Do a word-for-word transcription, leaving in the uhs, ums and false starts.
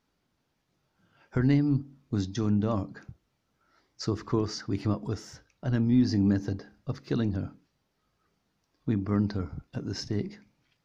Her name was Joan d'Arc, so of course we came up with an amusing method of killing her. We burned her at the stake.